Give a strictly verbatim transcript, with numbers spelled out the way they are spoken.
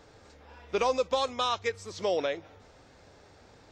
that on the bond markets this morning,